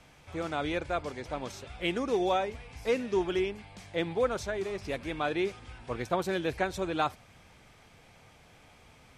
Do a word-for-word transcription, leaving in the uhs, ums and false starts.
Abierta porque estamos en Uruguay, en Dublín, en Buenos Aires y aquí en Madrid, porque estamos en el descanso de la